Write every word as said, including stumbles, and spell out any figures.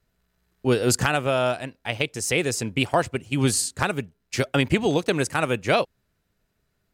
it was kind of a, and I hate to say this and be harsh, but he was kind of a joke. I mean, people looked at him as kind of a joke.